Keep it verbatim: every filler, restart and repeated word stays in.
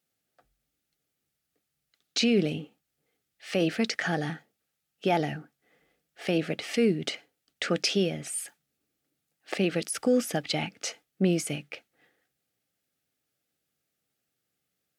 Julie. Favorite color, yellow. Favorite food, tortillas. Favorite school subject, music.